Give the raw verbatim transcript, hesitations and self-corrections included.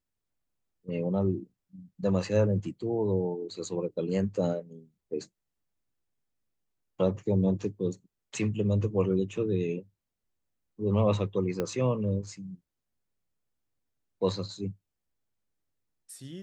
eh, una demasiada lentitud o se sobrecalientan y pues prácticamente pues simplemente por el hecho de, de nuevas actualizaciones y cosas así. Sí,